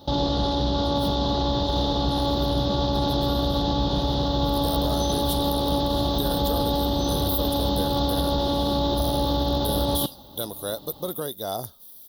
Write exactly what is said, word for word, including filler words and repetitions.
Democrat, but but a great guy.